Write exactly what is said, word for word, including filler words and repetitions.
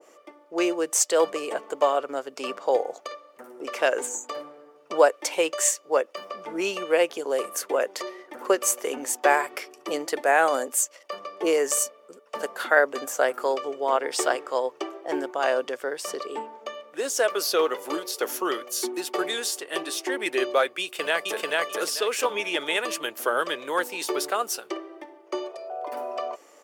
we would still be at the bottom of a deep hole, because what takes, what re-regulates, what puts things back into balance is the carbon cycle, the water cycle, and the biodiversity. This episode of Roots to Fruits is produced and distributed by Be Connected, Be Connected, a social media management firm in Northeast Wisconsin.